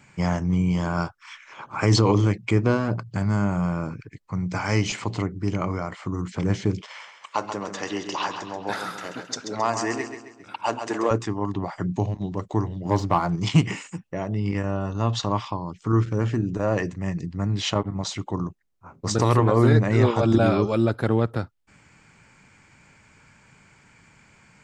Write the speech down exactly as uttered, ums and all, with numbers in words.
يعني آه، عايز اقول لك كده، انا كنت عايش فتره كبيره قوي على الفول والفلافل لحد ما اتهريت، لحد ما بطني اتهرت، ومع ذلك لحد دلوقتي برضو بحبهم وباكلهم غصب عني. يعني آه، لا بصراحه الفول والفلافل ده ادمان ادمان للشعب المصري كله. بس بستغرب قوي من مزاج اي حد ولا بيقول. ولا كروته؟